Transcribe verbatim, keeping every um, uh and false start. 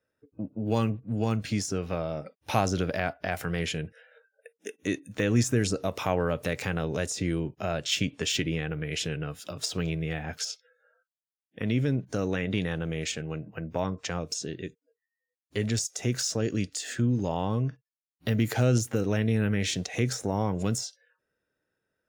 one one piece of uh, positive a- affirmation. It, at least there's a power up that kind of lets you uh, cheat the shitty animation of, of swinging the axe. And even the landing animation, when, when Bonk jumps, it, it it just takes slightly too long. And because the landing animation takes long, once